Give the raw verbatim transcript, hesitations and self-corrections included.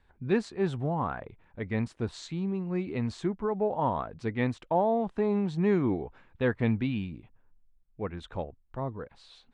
This is why, against the seemingly insuperable odds, against all things new, there can be what is called progress.